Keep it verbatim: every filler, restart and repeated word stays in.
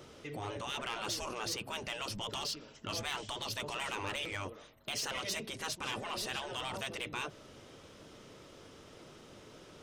Cuando abran las urnas y cuenten los votos, los vean todos de color amarillo. Esa noche quizás para algunos será un dolor de tripa,